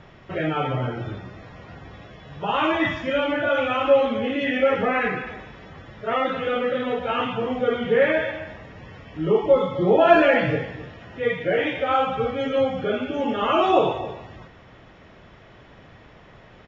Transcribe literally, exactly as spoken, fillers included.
Canal બનાવ્યું છે. બાવીસ કિલોમીટર લાંબો મિની રિવરફ્રન્ટ ત્રણ કિલોમીટરનું કામ પૂરું કર્યું છે. લોકો જોવા જાય છે કે ગઈકાલ સુધીનું ગંદુ નાળું